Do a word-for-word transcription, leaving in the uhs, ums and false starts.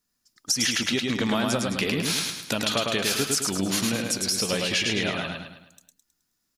Sie studierten gemeinsam in Genf, dann trat der Fritz Gerufene ins österreichische Heer ein.